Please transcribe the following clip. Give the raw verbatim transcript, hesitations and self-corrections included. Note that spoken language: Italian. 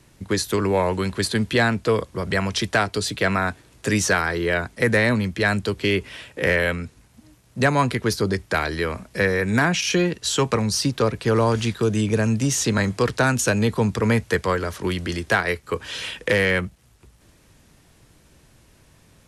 in questo luogo, in questo impianto, lo abbiamo citato, si chiama Trisaia ed è un impianto che, eh, diamo anche questo dettaglio, eh, nasce sopra un sito archeologico di grandissima importanza, ne compromette poi la fruibilità, ecco. Eh,